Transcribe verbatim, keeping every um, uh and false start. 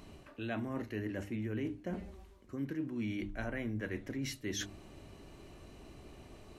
La morte della figlioletta contribuì a rendere triste